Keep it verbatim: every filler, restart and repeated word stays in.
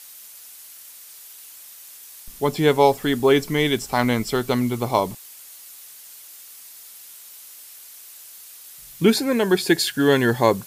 Once you have all three blades made, it's time to insert them into the hub. Loosen the number six screw on your hub